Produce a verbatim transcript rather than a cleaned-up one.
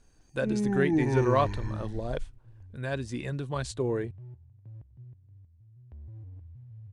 That is the great desideratum of life, and that is the end of my story.